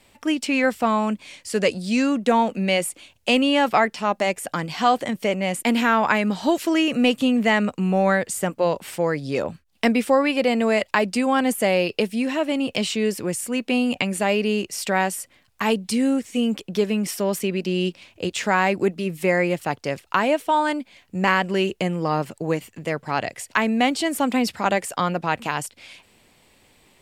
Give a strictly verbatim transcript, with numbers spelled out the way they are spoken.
to your phone so that you don't miss any of our topics on health and fitness and how I'm hopefully making them more simple for you. And before we get into it, I do want to say if you have any issues with sleeping, anxiety, stress, I do think giving Soul C B D a try would be very effective. I have fallen madly in love with their products. I mention sometimes products on the podcast.